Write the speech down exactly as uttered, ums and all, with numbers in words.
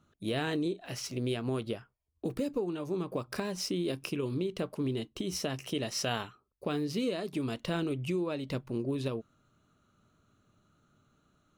yaani asilimia moja. Upepo unavuma kwa kasi ya kilomita kumi na tisa kila saa. Kuanzia Jumatano jua litapunguza